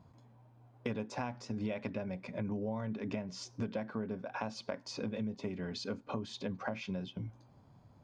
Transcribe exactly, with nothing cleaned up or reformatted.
It attacked the academic and warned against the decorative aspects of imitators of Post-Impressionism.